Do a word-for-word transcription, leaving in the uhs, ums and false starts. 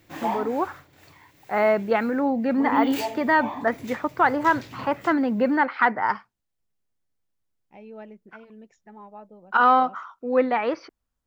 بروح آه بيعملوا جبنة قريش كده، بس بيحطوا عليها حتة من الجبنة الحادقة. ايوه الاتنين، ايوه الميكس ده مع بعضه بيبقى تحفه اه اصلا. والعيش